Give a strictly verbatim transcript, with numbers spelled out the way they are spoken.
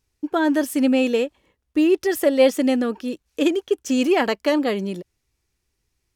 പാന്തർ സിനിമയിലെ പീറ്റർ സെല്ലേഴ്സിനെ നോക്കി എനിക്ക് ചിരി അടക്കാൻ കഴിഞ്ഞില്ല.